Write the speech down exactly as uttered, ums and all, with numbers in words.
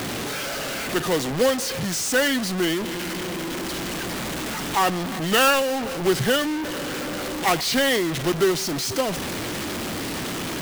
Because once he saves me, I'm now with him, I change, but there's some stuff